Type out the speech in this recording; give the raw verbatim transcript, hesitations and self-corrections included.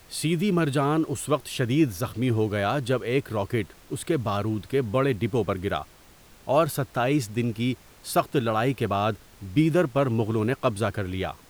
سیدی مرجان اس وقت شدید زخمی ہو گیا جب ایک راکٹ اس کے بارود کے بڑے ڈپو پر گرا اور ستائیس دن کی سخت لڑائی کے بعد بیدر پر مغلوں نے قبضہ کر لیا۔